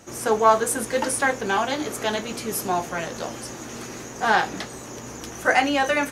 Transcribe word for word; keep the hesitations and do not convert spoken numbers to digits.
So while this is good to start them out in, it's going to be too small for an adult. Um, for any other information,